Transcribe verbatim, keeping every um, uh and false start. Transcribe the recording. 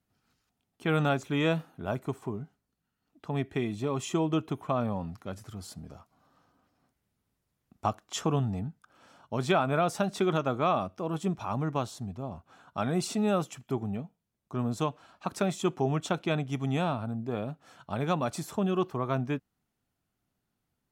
키라 나이틀리의 Like a Fool, 토미 페이지의 A Shoulder to Cry On까지 들었습니다. 박철원님, 어제 아내랑 산책을 하다가 떨어진 밤을 봤습니다. 아내는 신이 나서 춥더군요. 그러면서 학창시절 보물찾기 하는 기분이야 하는데 아내가 마치 소녀로 돌아간 듯